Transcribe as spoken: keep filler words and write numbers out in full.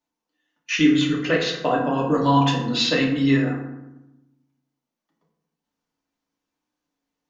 She was replaced by Barbara Martin the same year.